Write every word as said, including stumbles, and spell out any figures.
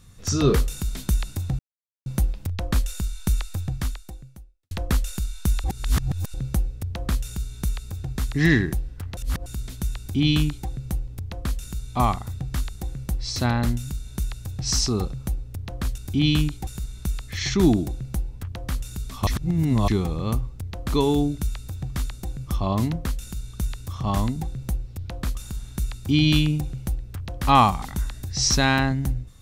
字。日，一、二、三、四，一，竖，横者勾，横，横，一、二、三。